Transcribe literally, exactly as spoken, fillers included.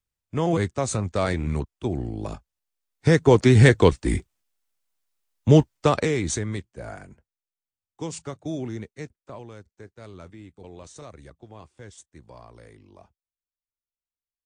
No ei tasan tainnut tulla. Hekoti hekoti. Mutta ei se mitään. Koska kuulin, että olette tällä viikolla sarjakuvafestivaaleilla.